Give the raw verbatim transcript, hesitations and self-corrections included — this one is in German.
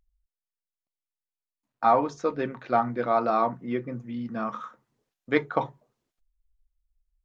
Außerdem klang der Alarm irgendwie nach Wecker.